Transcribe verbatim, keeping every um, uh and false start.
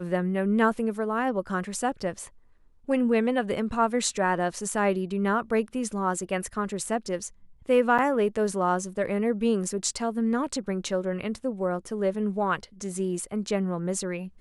of them know nothing of reliable contraceptives. When women of the impoverished strata of society do not break these laws against contraceptives, they violate those laws of their inner beings which tell them not to bring children into the world to live in want, disease, and general misery.